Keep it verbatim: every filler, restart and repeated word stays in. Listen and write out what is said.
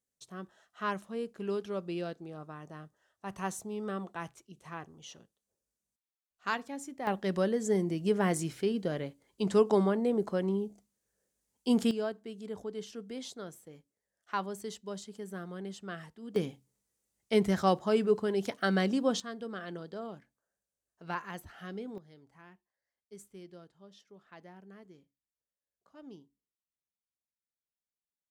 داشتم حرفهای کلود را به یاد می آوردم و تصمیمم قطعی تر می شد. هر کسی در قبال زندگی وظیفه‌ای داره. اینطور گمان نمی کنید؟ اینکه یاد بگیره خودش رو بشناسه. حواسش باشه که زمانش محدوده. انتخاب‌هایی بکنه که عملی باشند و معنادار. و از همه مهمتر استعدادهاش رو هدر نده. کامی